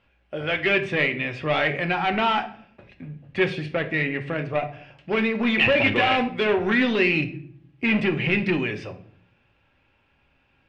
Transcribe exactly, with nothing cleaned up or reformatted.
The good Satanists, right? And I'm not disrespecting your friends, but when you, when you break it down, they're really into Hinduism.